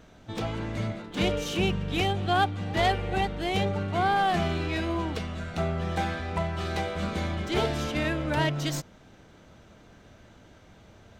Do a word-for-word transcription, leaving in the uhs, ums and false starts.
Did she give up everything for you? Did she write just